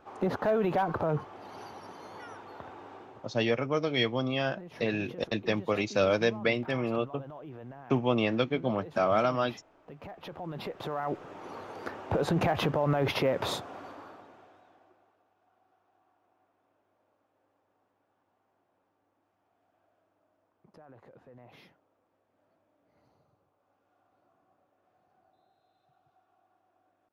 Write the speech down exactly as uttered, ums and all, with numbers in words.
Es Cody Gakpo. O sea, yo recuerdo que yo ponía el, el temporizador de veinte minutos, suponiendo que como estaba la max... Put some ketchup on those chips. Delicate finish.